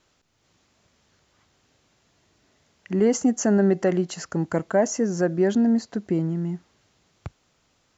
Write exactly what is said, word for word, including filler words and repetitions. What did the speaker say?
лестница на металлическом каркасе с забежными ступенями